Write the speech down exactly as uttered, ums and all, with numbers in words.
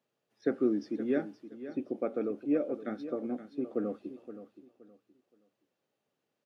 Se produciría psicopatología o trastorno psicológico.